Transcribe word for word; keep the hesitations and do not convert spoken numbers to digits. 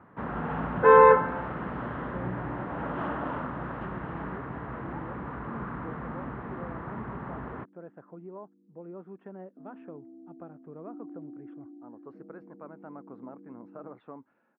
Ktoré sa chodilo, boli ozvučené vašou aparatúrou. Ako k tomu prišlo? Áno, to si presne pamätám, ako s Martinom Sarvašom